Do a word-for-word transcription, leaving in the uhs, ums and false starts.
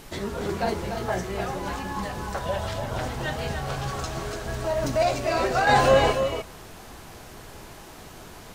Um beijo.